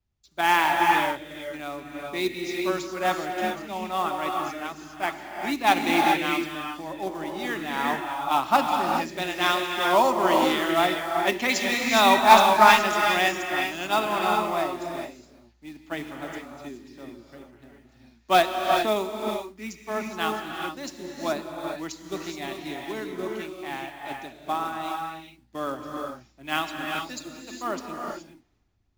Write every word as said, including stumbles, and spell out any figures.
bad, their, you know, baby's first whatever, it keeps going on, right, this announcement. In fact, we've had a baby announcement for over a year now. Uh, Hudson has been announced for over a year, right? In case you didn't know, Pastor Brian has a grandson, and another one on the way. So we need to pray for Hudson, too, so pray for him. But, so, so these birth announcements, so this is what we're looking at here. We're looking at a divine birth announcement. But this would be the first.